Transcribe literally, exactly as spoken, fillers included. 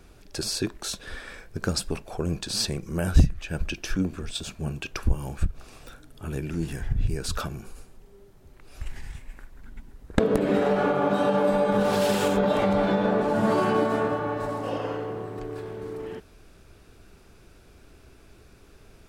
to six. The Gospel according to Saint Matthew, chapter two, verses one to twelve. Alleluia, he has come.